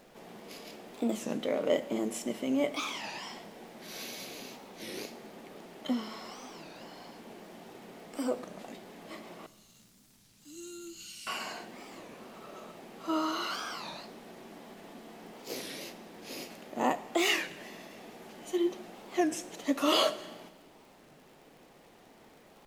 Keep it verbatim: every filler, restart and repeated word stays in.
in the center of it and sniffing it. Oh God. That is an intense tickle.